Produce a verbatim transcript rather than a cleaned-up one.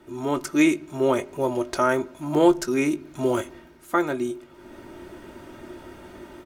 Montrer moins. One more time. Montrer moins. Finally,